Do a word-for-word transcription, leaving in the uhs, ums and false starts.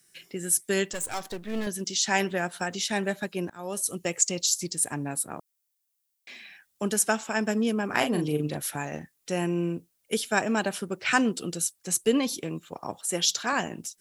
Dieses Bild, dass auf der Bühne sind die Scheinwerfer, die Scheinwerfer gehen aus und Backstage sieht es anders aus. Und das war vor allem bei mir in meinem eigenen Leben der Fall, denn ich war immer dafür bekannt und das, das bin ich irgendwo auch, sehr strahlend.